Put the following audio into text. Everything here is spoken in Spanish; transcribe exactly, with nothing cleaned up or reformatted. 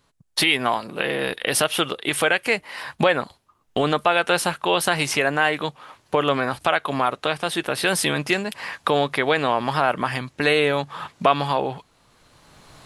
Sí, no, eh, es absurdo. Y fuera que, bueno, uno paga todas esas cosas, hicieran algo, por lo menos para acomodar toda esta situación, ¿sí me entiende? Como que, bueno, vamos a dar más empleo, vamos a, bu-